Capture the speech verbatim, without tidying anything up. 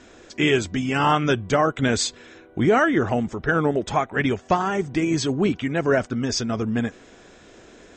Is Beyond the Darkness. We are your home for Paranormal Talk Radio five days a week. You never have to miss another minute.